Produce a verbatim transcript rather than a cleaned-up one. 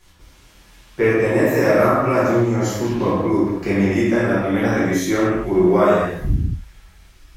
Pertenece al Rampla Juniors Fútbol Club que milita en la Primera División uruguaya.